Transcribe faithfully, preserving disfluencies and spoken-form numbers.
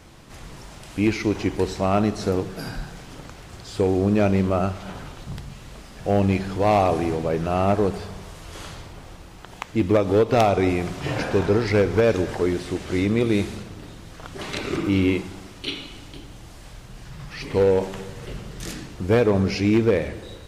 Pišući poslanicu Solunjanima, on ih hvali, ovaj narod, i blagodari im što drže veru koju su primili i što verom žive,